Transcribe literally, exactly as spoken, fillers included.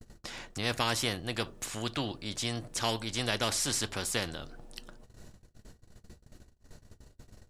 你会发现那个幅度已经超，已经来到 百分之四十 了。